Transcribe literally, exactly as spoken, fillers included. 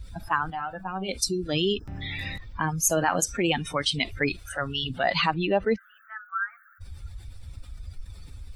found out about it too late. Um, so that was pretty unfortunate for for me. But have you ever seen them live?